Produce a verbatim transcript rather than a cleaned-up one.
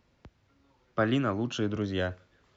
полина лучшие друзья